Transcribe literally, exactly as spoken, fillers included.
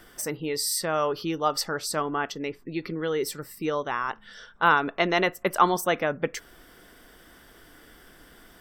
and he is so he loves her so much, and they you can really sort of feel that. Um, and then it's it's almost like a betrayal.